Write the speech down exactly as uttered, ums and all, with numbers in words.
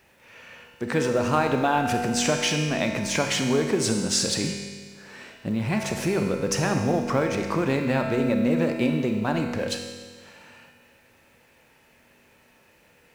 because of the high demand for construction and construction workers in the city. And you have to feel that the Town Hall project could end up being a never-ending money pit.